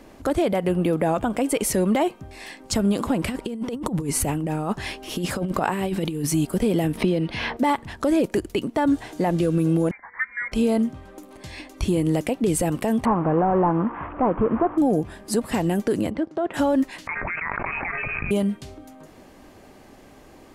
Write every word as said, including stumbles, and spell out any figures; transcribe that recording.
Có thể đạt được điều đó bằng cách dậy sớm đấy. Trong những khoảnh khắc yên tĩnh của buổi sáng đó, khi không có ai và điều gì có thể làm phiền, bạn có thể tự tĩnh tâm làm điều mình muốn. Thiền Thiền là cách để giảm căng thẳng và lo lắng, cải thiện giấc ngủ, giúp khả năng tự nhận thức tốt hơn. Thiền